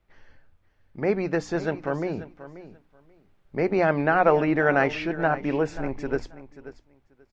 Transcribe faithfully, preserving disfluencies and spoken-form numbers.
Maybe this isn't for me. Maybe I'm not a leader and I should not be listening to this